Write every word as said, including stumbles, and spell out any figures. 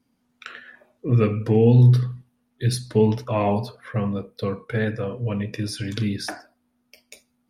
The bolt is pulled out from the torpedo when it is released.